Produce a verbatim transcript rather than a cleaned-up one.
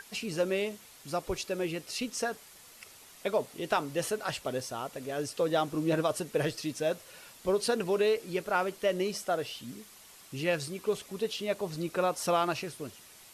V naší zemi započteme, že třicet, jako je tam deset až padesát, tak já z toho dělám průměr dvacet pět až třicet procent vody je právě té nejstarší, že vzniklo skutečně jako vznikla celá naše sluneční.